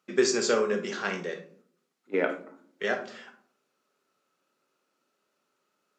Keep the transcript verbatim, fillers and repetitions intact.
business owner behind it. Yeah. Yeah.